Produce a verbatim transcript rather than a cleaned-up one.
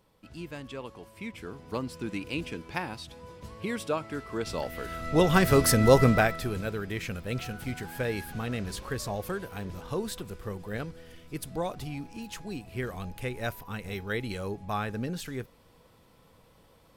The evangelical future runs through the ancient past. Here's Doctor Chris Alford. Well, hi folks, and welcome back to another edition of Ancient Future Faith. My name is Chris Alford. I'm the host of the program. It's brought to you each week here on K F I A Radio by the Ministry of